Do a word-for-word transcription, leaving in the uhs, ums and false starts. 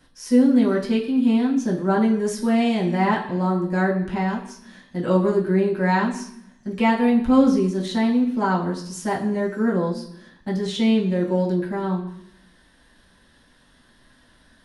Soon they were taking hands and running this way and that along the garden paths and over the green grass, and gathering posies of shining flowers to set in their girdles and to shame their golden crown.